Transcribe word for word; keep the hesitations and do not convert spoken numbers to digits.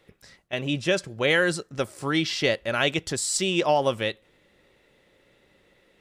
And he just wears the free shit, and I get to see all of it.